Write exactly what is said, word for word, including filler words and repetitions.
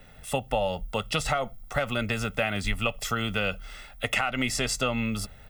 football, but just how prevalent is it then as you've looked through the academy systems?